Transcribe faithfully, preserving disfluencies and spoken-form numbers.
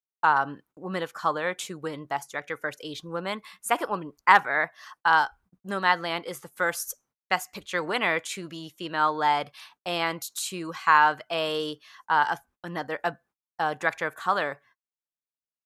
um, woman of color to win Best Director, first Asian woman, second woman ever. Uh, Nomadland is the first Best Picture winner to be female-led and to have a, uh, a another a, a director of color